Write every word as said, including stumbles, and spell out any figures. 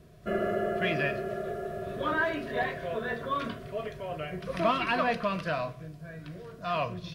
Freeze it. One eighty-six for this one. forty-four now. Come on, anyway, Quantel. Oh,